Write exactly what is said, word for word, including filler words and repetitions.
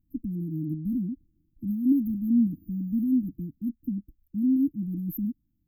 ತಾಣದಲ್ಲಿದ್ದರೆ ರಾಮಜಗನ್ ಮತ್ತು ದಿವಂಗತ ಅಚ್ಯುತ್ ಅಲ್ಲಿ ಅವರ